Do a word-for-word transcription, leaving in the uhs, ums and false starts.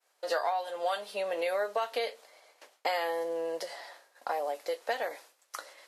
They're all in one humanure bucket, and I liked it better.